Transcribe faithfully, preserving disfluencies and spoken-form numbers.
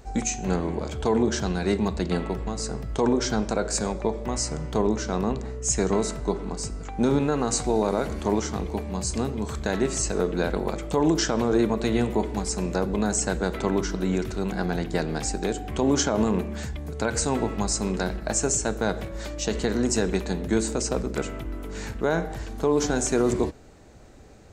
üç növü var. Torlu uşağının regmatogen qopması, torlu uşağının traksion qopması, torlu uşağının seroz qopmasıdır. Növündən asılı olaraq torlu uşağının qopmasının müxtəlif səbəbləri var. Torlu uşağının regmatogen qopmasında buna səbəb torlu uşaqda yırtığın əmələ gəlməsidir. Torlu uşağının traksion qopmasında əsas səbəb şəkərli diabetin göz fəsadıdır və torlu uşağının seroz qopması